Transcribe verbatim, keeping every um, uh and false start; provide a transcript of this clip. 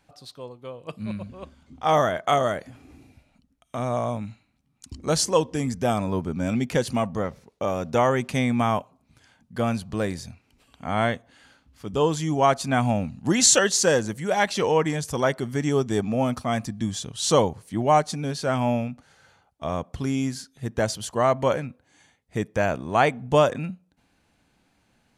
to score a goal. mm. All right, all right. Um, let's slow things down a little bit, man. Let me catch my breath. Uh, Dari came out guns blazing. All right. For those of you watching at home, research says if you ask your audience to like a video, they're more inclined to do so. So if you're watching this at home, uh, please hit that subscribe button, hit that like button.